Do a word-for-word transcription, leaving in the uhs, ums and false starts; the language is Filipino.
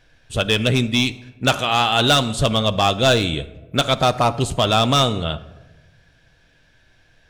Sa dem na hindi nakaalam sa mga bagay, nakatatapos pa lamang